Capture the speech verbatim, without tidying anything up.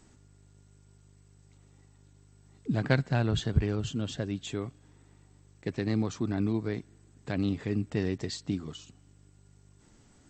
La carta a los Hebreos nos ha dicho que tenemos una nube tan ingente de testigos.